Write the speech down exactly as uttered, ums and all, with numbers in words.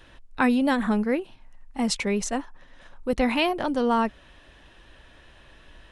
"Are you not hungry?" asked Teresa, with her hand on the log.